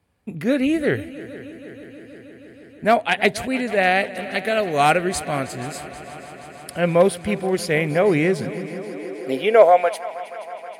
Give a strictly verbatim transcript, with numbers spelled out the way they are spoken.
good either. No, I, I tweeted that, and I got a lot of responses, and most people were saying, no, he isn't. Now, you know how much